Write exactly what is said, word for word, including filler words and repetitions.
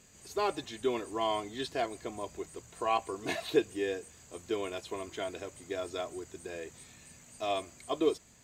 It's not that you're doing it wrong, you just haven't come up with the proper method yet of doing it. That's what I'm trying to help you guys out with today. Um, I'll do it